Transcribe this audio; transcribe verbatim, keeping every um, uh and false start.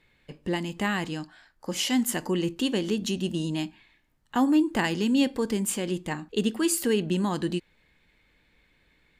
planetario, coscienza collettiva e leggi divine, aumentai le mie potenzialità e di questo ebbi modo di